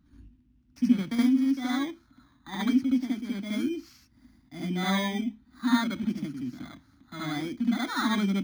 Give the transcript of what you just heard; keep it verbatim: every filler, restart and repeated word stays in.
To defend yourself, always protect your face, and know how to protect yourself. Alright? Because I'm not always going to